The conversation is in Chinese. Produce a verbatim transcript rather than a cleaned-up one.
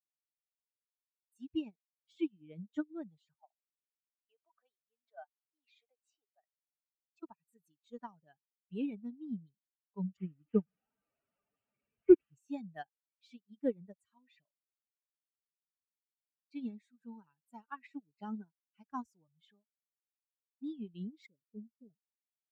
即便是与人争论的时候，也不可以因着一时的气愤，就把自己知道的别人的秘密公之于众。这体现的是一个人的操守。箴言书中啊，在二十五章呢，还告诉我们说，你与邻舍分户，